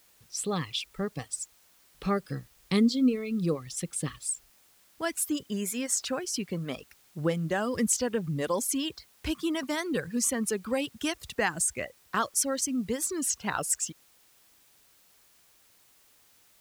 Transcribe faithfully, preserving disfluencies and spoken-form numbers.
slash purpose. Parker, engineering your success. What's the easiest choice you can make? Window instead of middle seat? Picking a vendor who sends a great gift basket? Outsourcing business tasks?